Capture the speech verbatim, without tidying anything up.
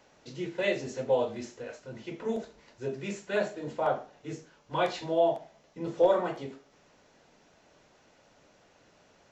D thesis about this test, and he proved that this test in fact is much more informative